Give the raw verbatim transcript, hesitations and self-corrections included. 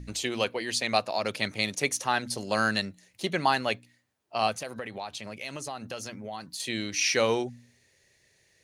to like what you're saying about the auto campaign. It takes time to learn, and keep in mind, like uh, to everybody watching, like Amazon doesn't want to show